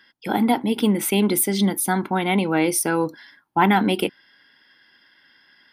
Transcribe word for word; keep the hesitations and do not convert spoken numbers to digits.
You'll end up making the same decision at some point anyway, so why not make it